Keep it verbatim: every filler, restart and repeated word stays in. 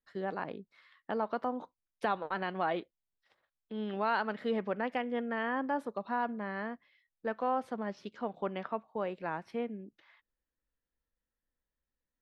คืออะไรแล้วเราก็ต้องจำอันนั้นไว้อืมว่ามันคือเหตุผลด้านการเงินนะด้านสุขภาพนะแล้วก็สมาชิกของคนในครอบครัวอีกล่ะเช่น